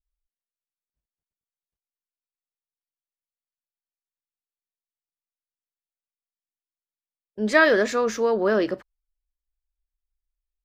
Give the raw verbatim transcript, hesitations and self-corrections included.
你知道有的时候说我有一个